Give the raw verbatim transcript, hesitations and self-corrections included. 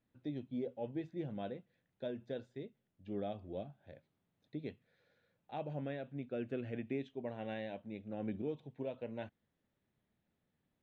क्योंकि ये ऑब्वियसली हमारे कल्चर से जुड़ा हुआ है। ठीक है, अब हमें अपनी कल्चरल हेरिटेज को बढ़ाना है, अपनी इकोनॉमिक ग्रोथ को पूरा करना है।